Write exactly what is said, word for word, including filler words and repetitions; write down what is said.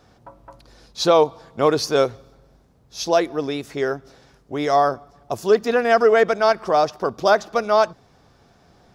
So notice the slight relief here. We are afflicted in every way but not crushed, perplexed but not